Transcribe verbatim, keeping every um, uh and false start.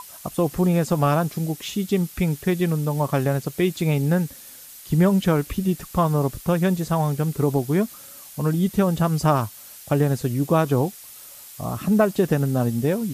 앞서 오프닝에서 말한 중국 시진핑 퇴진운동과 관련해서 베이징에 있는 김영철 피디 특파원으로부터 현지 상황 좀 들어보고요. 오늘 이태원 참사 관련해서 유가족 한 달째 되는 날인데요.